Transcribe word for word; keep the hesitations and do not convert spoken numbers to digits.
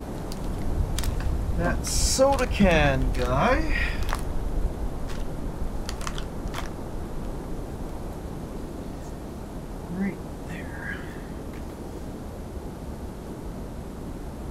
That soda can guy.